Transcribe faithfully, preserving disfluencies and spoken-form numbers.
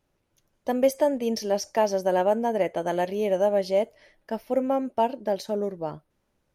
També estan dins les cases de la banda dreta de la riera de Beget que formen part del sòl urbà.